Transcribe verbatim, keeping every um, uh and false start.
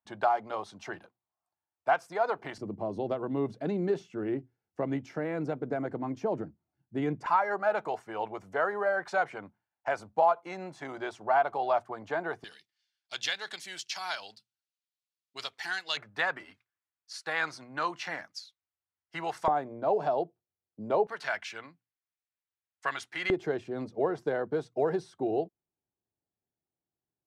to diagnose and treat it. That's the other piece of the puzzle that removes any mystery from the trans epidemic among children. The entire medical field, with very rare exception, has bought into this radical left-wing gender theory. A gender-confused child with a parent like Debbie stands no chance. He will find no help, no protection from his pediatricians or his therapist or his school.